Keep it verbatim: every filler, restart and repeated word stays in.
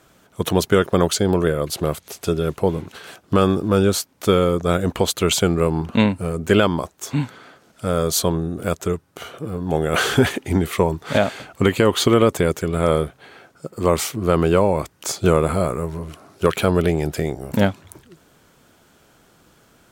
Och Thomas Björkman är också involverad, som jag haft tidigare i podden. Men, men just uh, det här imposter syndrom-dilemmat mm. uh, som äter upp uh, många inifrån. Ja. Och det kan jag också relatera till det här, varför, vem är jag att göra det här? Och jag kan väl ingenting. Ja.